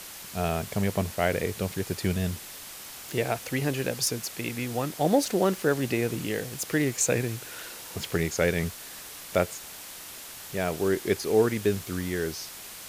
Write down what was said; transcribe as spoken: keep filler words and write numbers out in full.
uh, coming up on Friday. Don't forget to tune in. Yeah, three hundred episodes, baby. One, almost one for every day of the year. It's pretty exciting. That's pretty exciting. That's, yeah, we're, it's already been three years